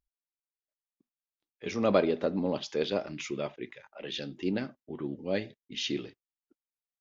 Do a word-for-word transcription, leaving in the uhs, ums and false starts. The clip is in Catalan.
És una varietat molt estesa en Sud-àfrica, Argentina, Uruguai i Xile.